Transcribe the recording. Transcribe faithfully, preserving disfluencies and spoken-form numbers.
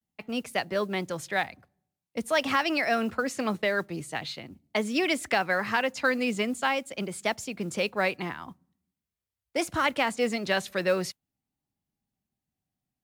techniques that build mental strength. It's like having your own personal therapy session as you discover how to turn these insights into steps you can take right now. This podcast isn't just for those